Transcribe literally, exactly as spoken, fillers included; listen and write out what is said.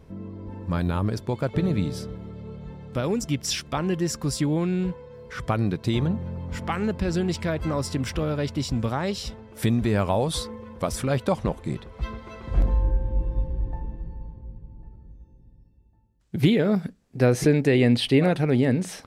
Mein Name ist Burkhard Binnewies. Bei uns gibt's spannende Diskussionen, spannende Themen, spannende Persönlichkeiten aus dem steuerrechtlichen Bereich. Finden wir heraus, was vielleicht doch noch geht. Wir, das sind der Jens Stehnert. Hallo Jens.